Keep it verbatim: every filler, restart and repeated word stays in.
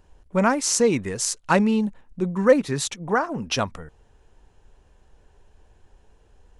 When I say this, I mean the greatest ground jumper.